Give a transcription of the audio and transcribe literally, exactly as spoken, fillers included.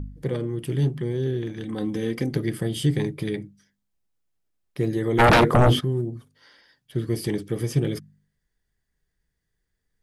pero dan mucho el ejemplo de- del man de Kentucky Fried Chicken, que, que él llegó a lograr como su, sus cuestiones profesionales